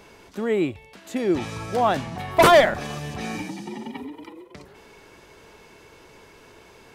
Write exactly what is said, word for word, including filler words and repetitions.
Three, two, one, fire!